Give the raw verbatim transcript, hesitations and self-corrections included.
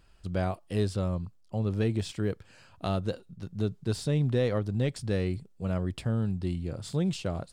about is um on the Vegas Strip. Uh, the, the the the same day or the next day when I returned the uh, slingshots,